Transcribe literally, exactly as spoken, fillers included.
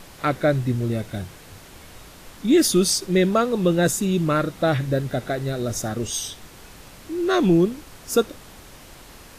akan dimuliakan. Yesus memang mengasihi Marta dan kakaknya Lazarus. Namun, setelah